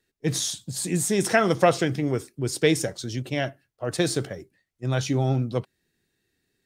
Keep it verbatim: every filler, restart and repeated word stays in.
it's, it's see, it's kind of the frustrating thing with with SpaceX is you can't participate unless you own the